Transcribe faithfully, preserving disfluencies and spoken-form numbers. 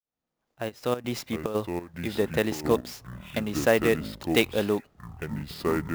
I saw these people with the telescopes and decided to take a look.